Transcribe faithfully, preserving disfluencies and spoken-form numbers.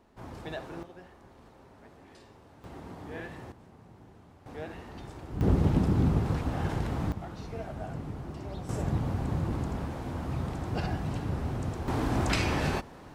Spin that foot a little bit. Right there. Good. Good. Alright, just get out of that. Take a little sip.